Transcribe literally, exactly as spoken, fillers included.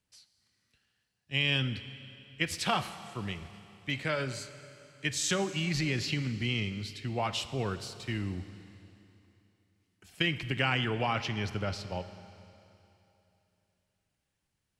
And it's tough for me because it's so easy as human beings to watch sports to think the guy you're watching is the best of all.